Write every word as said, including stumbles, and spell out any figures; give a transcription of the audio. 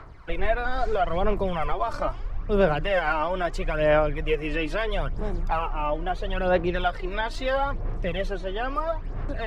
La la robaron con una navaja. Fíjate, a una chica de dieciséis años, a, a una señora de aquí de la gimnasia, Teresa se llama,